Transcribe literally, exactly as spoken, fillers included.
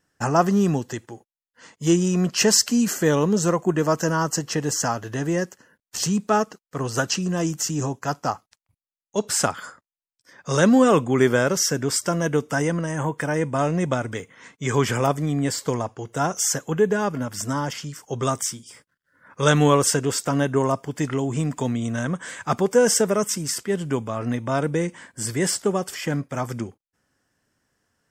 hlavnímu typu. Je jím český film z roku devatenáct set šedesát devět Případ pro začínajícího kata. Obsah. Lemuel Gulliver se dostane do tajemného kraje Balnibarby, jehož hlavní město Laputa se odedávna vznáší v oblacích. Lemuel se dostane do Laputy dlouhým komínem a poté se vrací zpět do Balnibarby zvěstovat všem pravdu.